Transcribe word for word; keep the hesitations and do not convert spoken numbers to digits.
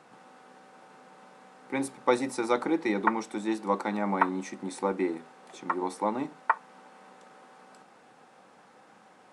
В принципе, позиция закрыта. Я думаю, что здесь два коня мои ничуть не слабее, чем его слоны.